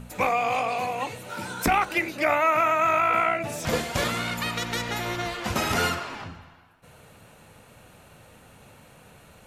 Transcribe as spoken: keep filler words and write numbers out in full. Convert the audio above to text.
Ball Talking Guards.